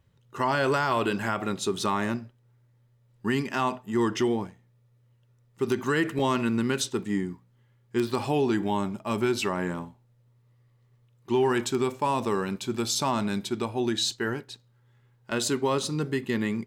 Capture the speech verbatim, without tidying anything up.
Cry aloud, inhabitants of Zion. Ring out your joy. For the great one in the midst of you is the Holy One of Israel. Glory to the Father, and to the Son, and to the Holy Spirit, as it was in the beginning,